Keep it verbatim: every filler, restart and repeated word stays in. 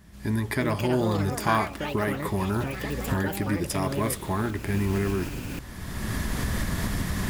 And then cut a hole in the top right corner, or it could be the top left corner, depending whatever